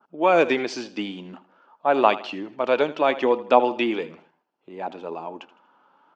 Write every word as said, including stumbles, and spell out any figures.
"Worthy Missus Dean, I like you, but I don't like your double-dealing," he added aloud.